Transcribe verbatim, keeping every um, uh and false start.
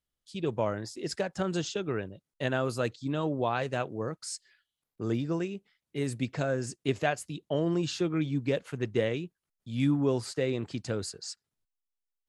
keto bar and it's got tons of sugar in it. And I was like, you know why that works legally is because if that's the only sugar you get for the day, you will stay in ketosis.